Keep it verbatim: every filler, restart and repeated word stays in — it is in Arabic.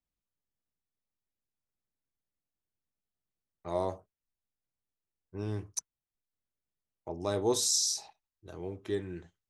اه. امم والله بص، لا ممكن.